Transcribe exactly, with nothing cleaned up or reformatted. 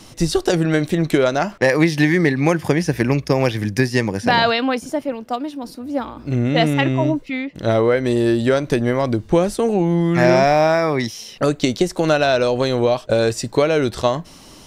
T'es sûr que t'as vu le même film que Anna? Bah oui, je l'ai vu, mais moi le premier ça fait longtemps. Moi j'ai vu le deuxième récemment. Bah ouais, moi aussi ça fait longtemps, mais je m'en souviens. Mmh. C'est la salle corrompue. Ah ouais, mais Yohan, t'as une mémoire de poisson rouge. Ah oui. Ok, qu'est-ce qu'on a là alors? Voyons voir. Euh, c'est quoi là le train?